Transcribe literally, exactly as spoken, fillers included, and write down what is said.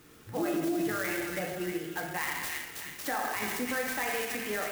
points during the beauty event. So I'm super excited to hear